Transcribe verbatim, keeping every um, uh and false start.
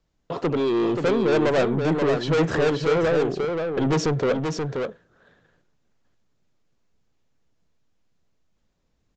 اخطب الفيلم، يلا بقى نديكوا شويه خيال شويه بقى، البسوا انتوا بقى، البسوا انتوا بقى.